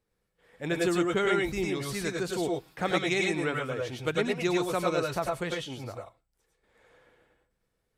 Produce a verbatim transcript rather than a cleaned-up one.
And it's, and it's a recurring, recurring theme. You'll see that this will come again in Revelations. But let me deal with some of those tough questions now.